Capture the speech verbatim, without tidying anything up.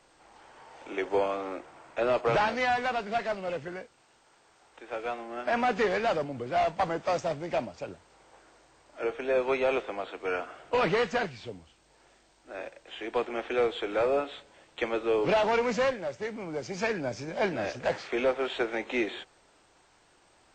Λοιπόν, ένα πράγμα... Δανία, Ελλάδα, τι θα κάνουμε ρε φίλε? Τι θα κάνουμε? Ε, μα τι, Ελλάδα μου πες, πάμε τώρα στα εθνικά μας, έλα. Ρε φίλε, εγώ για άλλο θέμα σε πήρα. Όχι, έτσι άρχισες όμως. Ναι, σου είπα ότι είμαι φίλος της Ελλάδας και με το... Βρε αγόρι μου, είσαι Έλληνας, τι μου λες, είσαι Έλληνας, είσαι Έλληνας, ναι, εντάξει. Φίλαθρος της Εθνικής.